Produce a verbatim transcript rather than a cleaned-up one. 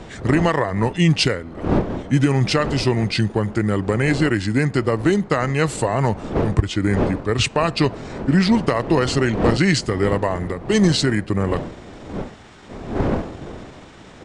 rimarranno in cella. I denunciati sono un cinquantenne albanese residente da venti anni a Fano, con precedenti per spaccio, risultato essere il basista della banda, ben inserito nella